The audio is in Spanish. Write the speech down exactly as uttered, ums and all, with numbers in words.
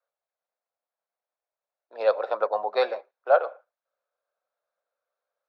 Mira, por ejemplo, con Bukele, claro.